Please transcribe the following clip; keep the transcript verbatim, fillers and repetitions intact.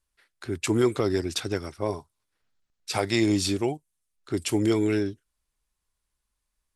그 조명 가게를 찾아가서 자기 의지로 그 조명을